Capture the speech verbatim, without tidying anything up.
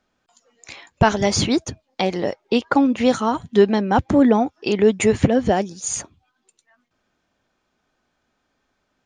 Par la suite, elle y conduira, de même Apollon et le dieu fleuve Alis.